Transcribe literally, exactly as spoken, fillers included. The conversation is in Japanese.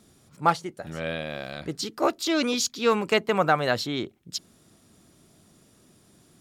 増していったんですよ、えー、で自己中に意識を向けてもダメだし